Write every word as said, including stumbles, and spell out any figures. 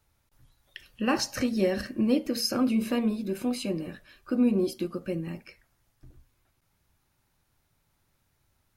Lars Trier naît au sein d'une famille de fonctionnaires communistes de Copenhague.